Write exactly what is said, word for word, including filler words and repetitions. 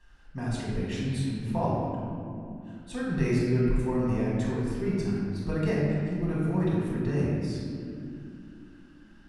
Masturbation soon followed. Certain days he would perform the act two or three times, but again he would avoid it for days.